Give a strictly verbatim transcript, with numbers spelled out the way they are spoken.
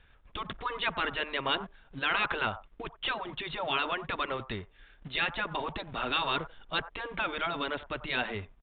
तुटपुंज पर्जन्यमान लडाखला उच्च उंचीचे वाळवंट बनवते, ज्याच्या बहुतेक भागावर अत्यंत विरळ वनस्पती आहे.